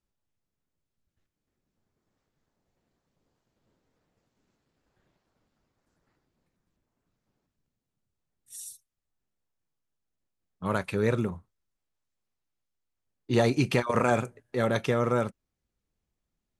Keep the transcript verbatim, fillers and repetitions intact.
Habrá que verlo. Y hay y que ahorrar, y habrá que ahorrar.